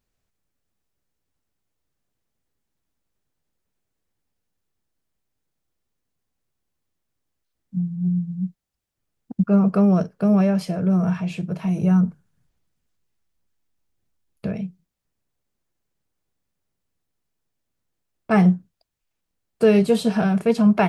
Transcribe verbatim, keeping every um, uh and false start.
嗯，跟跟我跟我要写的论文还是不太一样的。对，板，对，就是很非常板